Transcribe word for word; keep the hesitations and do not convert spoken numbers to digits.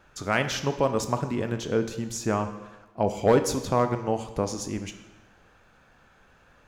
reinschnuppern. Das machen die N H L-Teams ja auch heutzutage noch, dass es eben